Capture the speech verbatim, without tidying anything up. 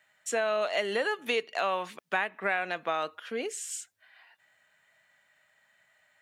So a little bit of background about Chris.